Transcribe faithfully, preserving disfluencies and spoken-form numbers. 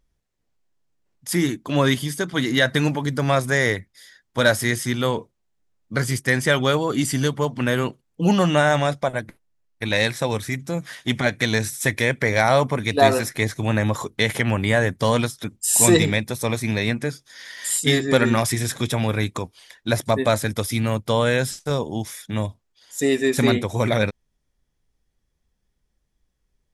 Sí, como dijiste, pues ya tengo un poquito más de, por así decirlo, resistencia al huevo y sí le puedo poner uno nada más para que le dé el saborcito y para que les se quede pegado porque tú dices Claro. que es como una hemo- hegemonía de todos los tu- Sí, condimentos, todos los ingredientes. sí, Y, sí, pero no, sí. sí se escucha muy rico. Las Sí, papas, el tocino, todo eso, uff, no, sí, sí, se me sí. antojó la verdad.